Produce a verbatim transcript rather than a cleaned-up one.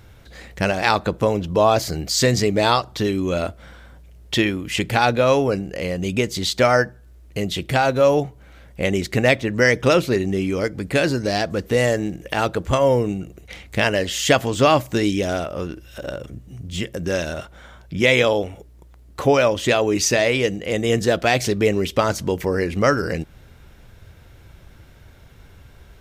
kind of Al Capone's boss, and sends him out to uh, to Chicago, and, and he gets his start in Chicago, and he's connected very closely to New York because of that. But then Al Capone kind of shuffles off the uh, uh, the Yale coil, shall we say, and, and ends up actually being responsible for his murder. And